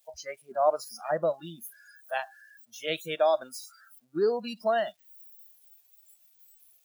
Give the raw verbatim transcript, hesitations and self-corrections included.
J K. Dobbins, because I believe that J K. Dobbins will be playing